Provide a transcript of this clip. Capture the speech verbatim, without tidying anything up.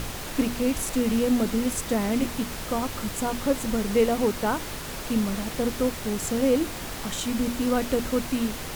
Cricket स्टेडियममधील stand इतका खचाखच भरलेला होता की मला तर तो कोसळेल अशी भीती वाटत होती.